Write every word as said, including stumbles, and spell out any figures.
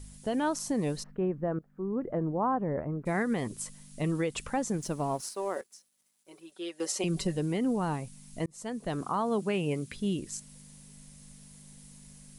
Then Alcinous gave them food and water and garments and rich presents of all sorts. And he gave the same to the Minuai and sent them all away in peace.